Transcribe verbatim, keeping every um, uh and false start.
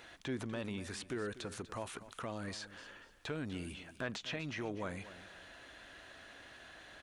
Do the many, the Spirit of the prophet cries, turn ye, and change your way.